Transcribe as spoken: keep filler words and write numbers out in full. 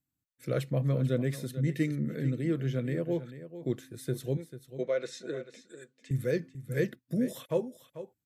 Vielleicht machen wir unser nächstes Meeting in Rio de Janeiro. Gut, ist jetzt rum. Wobei das äh, die Welt, die Weltbuchhauch